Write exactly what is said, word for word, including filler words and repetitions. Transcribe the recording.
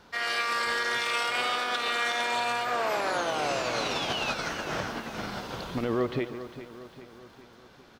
I'm going to rotate, rotate, rotate, rotate.